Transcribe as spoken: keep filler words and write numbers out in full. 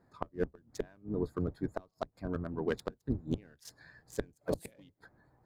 copy of a gem that was from the two thousands. I can't remember which, but it's been years since a okay. sweep